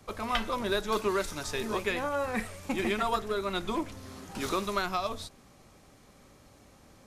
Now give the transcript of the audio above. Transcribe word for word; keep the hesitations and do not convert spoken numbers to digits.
Oh, come on, Tommy, let's go to a restaurant. I say, You're okay, like, no. you, you know what we're gonna do? You come to my house,